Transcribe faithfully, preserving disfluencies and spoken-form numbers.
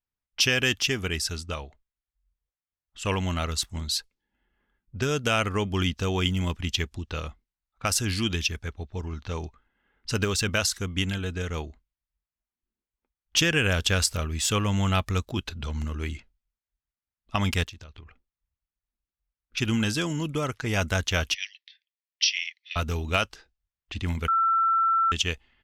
Cere ce vrei să-ți dau. Solomon a răspuns: Dă dar robului tău o inimă pricepută, ca să judece pe poporul tău, să deosebească binele de rău. Cererea aceasta lui Solomon a plăcut Domnului. Am încheiat citatul. Și Dumnezeu nu doar că i-a dat ce a cerut, ci a adăugat, citim în versetul zece,